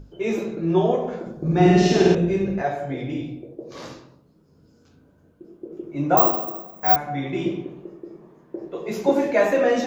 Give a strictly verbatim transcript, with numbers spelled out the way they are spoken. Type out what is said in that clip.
is not mentioned in F B D. In the F B D. तो इसको फिर कैसे मेंशन